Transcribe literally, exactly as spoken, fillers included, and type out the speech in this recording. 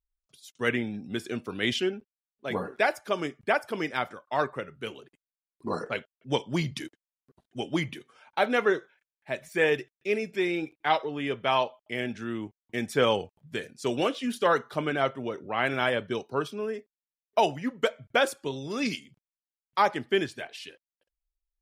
spreading misinformation, like right. that's coming that's coming after our credibility. Right. Like what we do. What we do. I've never had said anything outwardly about Andrew until then. So once you start coming after what Ryan and I have built personally, oh, you be- best believe I can finish that shit.